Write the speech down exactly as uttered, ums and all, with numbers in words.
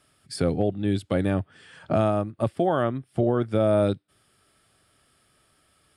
So old news by now. Um, a forum for the